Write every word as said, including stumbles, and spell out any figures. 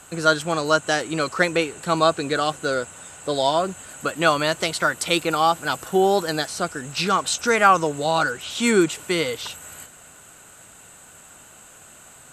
because I just want to let that, you know, crankbait come up and get off the, the log. But no, man, that thing started taking off, and I pulled, and that sucker jumped straight out of the water. Huge fish.